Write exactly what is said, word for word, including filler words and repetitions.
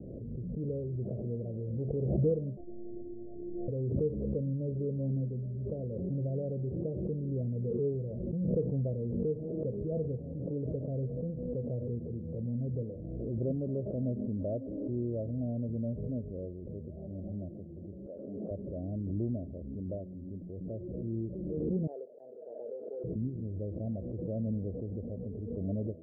estilo de tachigrafo, bucuri dormici, reușesc să-mi meze monede digitale în valoare de șase milioane de euro, însă cumva reușesc să piardă sticul pe care sunt stocate criptomonedele. Vremurile s-au mai schimbat și acum ne gândeam și noi că totuși ne gândeam că în șapte ani lumea s-a schimbat în timpul ăsta și nici nu-ți dau seama câți oameni investesc de fapt în criptomonede.